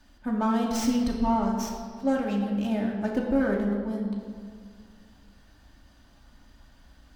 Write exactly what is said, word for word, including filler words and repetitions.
Her mind seemed to pause, fluttering in air like a bird in the wind.